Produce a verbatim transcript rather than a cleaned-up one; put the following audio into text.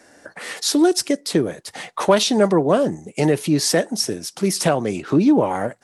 So let's get to it. Question number one, in a few sentences, please tell me who you are